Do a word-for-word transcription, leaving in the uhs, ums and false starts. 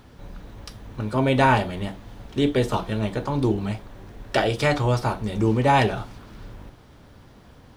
มันก็ไม่ได้ไหมเนี่ยรีบไปสอบยังไงก็ต้องดูไหมไก่แค่โทรศัพท์เนี่ยดูไม่ได้เหรอ